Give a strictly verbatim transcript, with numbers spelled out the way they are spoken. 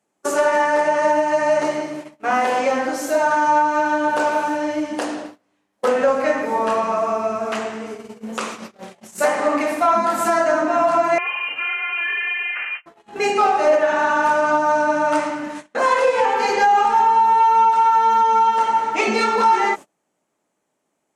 Sei Maria, tu sai quello che vuoi, sai con che forza d'amore mi porterai. Maria, ti do il mio cuore.